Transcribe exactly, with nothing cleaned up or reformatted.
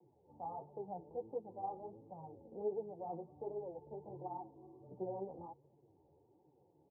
Uh, she has pictures of Elvis, um, meeting of Elvis City in the pink and black gym at my